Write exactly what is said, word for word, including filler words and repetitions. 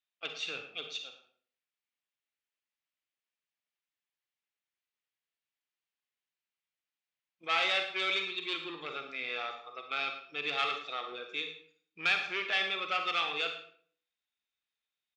अच्छा, अच्छा। भाई यार ट्रैवलिंग मुझे बिल्कुल पसंद नहीं है यार, मतलब मैं मेरी हालत खराब हो जाती है। मैं फ्री टाइम में बता तो रहा हूँ यार।